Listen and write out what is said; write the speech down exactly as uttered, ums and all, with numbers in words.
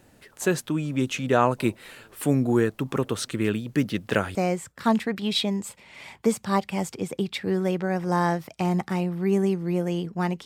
Cestují větší dálky. Funguje tu proto skvělý, byť drahý. There's contributions. This podcast is a true labor of love and I really, really want to